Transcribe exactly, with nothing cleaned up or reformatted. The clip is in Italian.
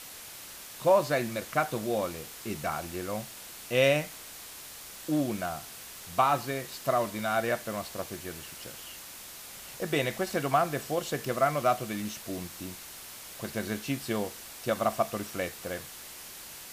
cosa il mercato vuole e darglielo è una base straordinaria per una strategia di successo. Ebbene, queste domande forse ti avranno dato degli spunti, questo esercizio ti avrà fatto riflettere.